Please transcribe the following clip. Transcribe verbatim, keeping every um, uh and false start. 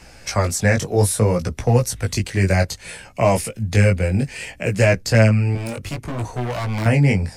Transnet, also the ports, particularly that of Durban, that um, people who are mining